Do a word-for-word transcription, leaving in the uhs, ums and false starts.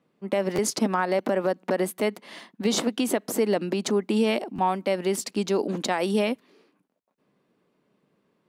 Mount Everest Himalaya पर्वत पर स्थित विश्व की सबसे लंबी चोटी है। माउंट एवरेस्ट की जो ऊंचाई है